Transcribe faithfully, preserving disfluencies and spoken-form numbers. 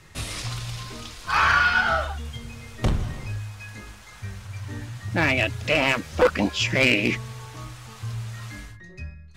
Not a damn fucking tree.